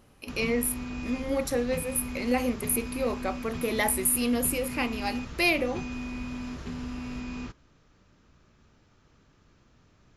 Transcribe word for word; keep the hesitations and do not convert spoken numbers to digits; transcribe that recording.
Es muchas veces la gente se equivoca porque el asesino sí es Hannibal, pero